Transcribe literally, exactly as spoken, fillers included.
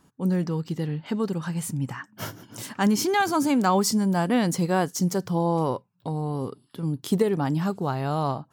오늘도 기대를 해보도록 하겠습니다. 아니 신년 선생님 나오시는 날은 제가 진짜 더 어, 좀 기대를 많이 하고 와요.